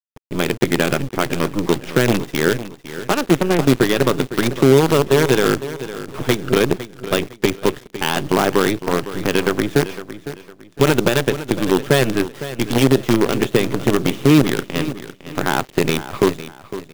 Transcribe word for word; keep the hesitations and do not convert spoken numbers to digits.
You might have figured out I'm talking about Google Trends here. Honestly, sometimes we forget about the free tools out there that are quite good, like Facebook's ad library for competitive research. One of the benefits to Google Trends is you can use it to understand consumer behavior and perhaps in a post